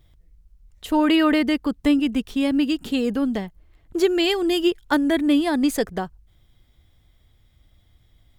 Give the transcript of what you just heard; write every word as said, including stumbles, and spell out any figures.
छोड़ी ओड़े दे कुत्तें गी दिक्खियै मिगी खेद होंदा ऐ जे में उ'नें गी अंदर नेईं आह्न्नी सकदा।